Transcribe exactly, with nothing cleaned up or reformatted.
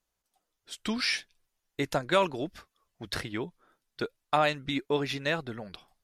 Stooges est un girl group ou trio de R and B originaire de Londres.